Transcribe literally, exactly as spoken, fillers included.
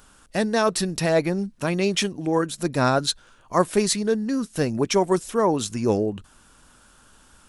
And now, Tintaggon, thine ancient lords the gods are facing a new thing which overthrows the old.